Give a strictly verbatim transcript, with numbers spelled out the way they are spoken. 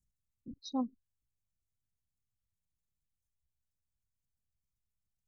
अच्छा।